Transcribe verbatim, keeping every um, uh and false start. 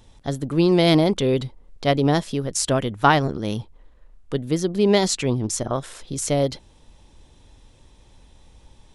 As the green man entered, Daddy Matthew had started violently, but visibly mastering himself, he said,